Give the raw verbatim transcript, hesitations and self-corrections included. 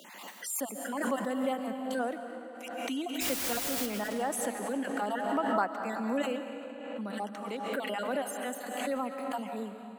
सरकार बदलल्यानंतर वित्तीय क्षेत्रातून येणाऱ्या सर्व नकारात्मक बातम्यांमुळे मला थोडे कड्यावर असल्यासारखे वाटत आहे.